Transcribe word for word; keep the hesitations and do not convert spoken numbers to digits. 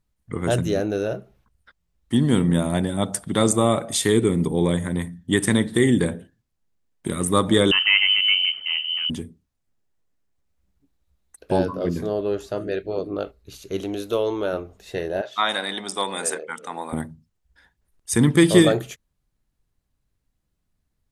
Hadi Profesyonel. ya, neden? Bilmiyorum ya, hani artık biraz daha şeye döndü olay, hani yetenek değil de biraz daha bir yerler önce. Evet, Vallahi öyle. aslında o doğuştan beri bu onlar hiç elimizde olmayan şeyler. Aynen, elimizde olmayan Ee, sebepler tam olarak. Senin ama ben peki küçük